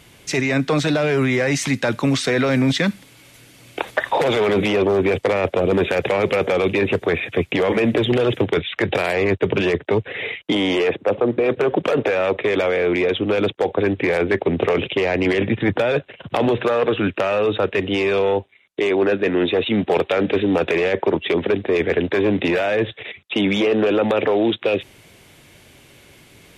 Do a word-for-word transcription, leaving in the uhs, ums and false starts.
¿Sería entonces la veeduría distrital como ustedes lo denuncian? José, buenos días, buenos días para toda la mesa de trabajo y para toda la audiencia. Pues efectivamente es una de las propuestas que trae este proyecto y es bastante preocupante, dado que la veeduría es una de las pocas entidades de control que a nivel distrital ha mostrado resultados, ha tenido eh, unas denuncias importantes en materia de corrupción frente a diferentes entidades, si bien no es la más robusta.